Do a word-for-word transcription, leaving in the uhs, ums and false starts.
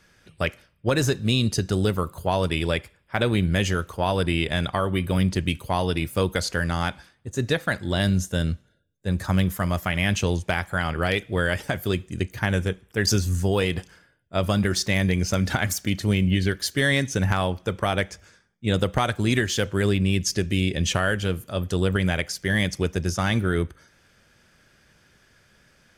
Like, what does it mean to deliver quality? Like, how do we measure quality, and are we going to be quality focused or not? It's a different lens than than coming from a financials background, right? Where I feel like the kind of the, there's this void of understanding sometimes between user experience and how the product, you know, the product leadership really needs to be in charge of of delivering that experience with the design group.